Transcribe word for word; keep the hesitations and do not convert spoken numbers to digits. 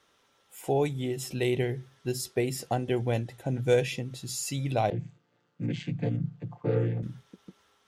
Four years later, the space underwent conversion to Sea Life Michigan Aquarium.